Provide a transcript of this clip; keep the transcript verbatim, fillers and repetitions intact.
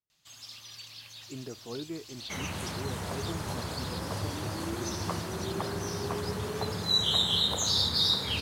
In der Folge entsteht die hohe Reibungskraft.